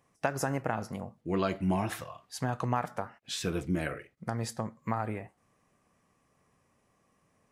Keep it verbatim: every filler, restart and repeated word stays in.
tak zaneprázdnil. We're like Martha. Sme ako Marta. Instead of Mary. Namiesto Márie.